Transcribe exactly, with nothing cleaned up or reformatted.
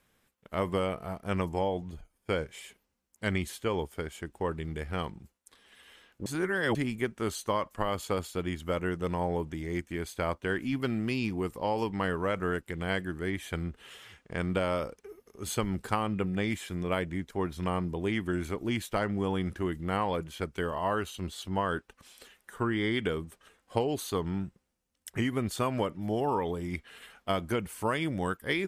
of a, an evolved fish, and he's still a fish according to him. Considering he get this thought process that he's better than all of the atheists out there, even me with all of my rhetoric and aggravation and uh, some condemnation that I do towards non-believers, at least I'm willing to acknowledge that there are some smart, creative, wholesome, even somewhat morally uh, good framework atheists